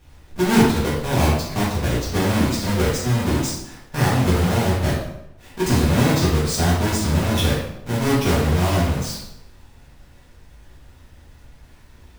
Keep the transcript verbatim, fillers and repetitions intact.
The water required to cultivate the released and wet samples and the America. It is a native of southwestern Asia and will join the islands.